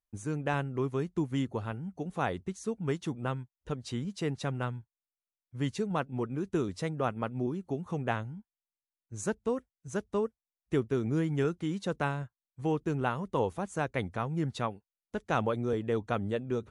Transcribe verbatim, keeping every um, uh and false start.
Dương đan đối với tu vi của hắn cũng phải tích xúc mấy chục năm, thậm chí trên trăm năm. Vì trước mặt một nữ tử tranh đoạt mặt mũi cũng không đáng. Rất tốt, rất tốt, tiểu tử ngươi nhớ kỹ cho ta. Vô Tương lão tổ phát ra cảnh cáo nghiêm trọng, tất cả mọi người đều cảm nhận được